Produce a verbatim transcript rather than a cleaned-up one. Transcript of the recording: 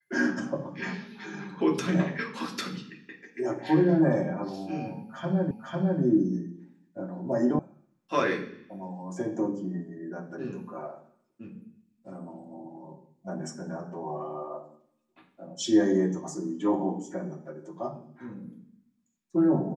本当に、本当に。いや、これがね、あの、うん、かなり、かなり、あの、まあ、いろんな、はい、あの戦闘機だったりとか、うんうん、あの、なんですかね、あとは、あの シーアイエー とかそういう情報機関だったりとか、うん、そういうのも